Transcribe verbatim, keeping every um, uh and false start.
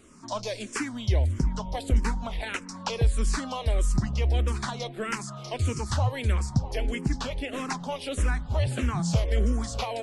On the interior, the question broke my heart. It is the same on us. We give all the higher grounds unto the foreigners. Then we keep taking other conscious like prisoners. Tell me who is power.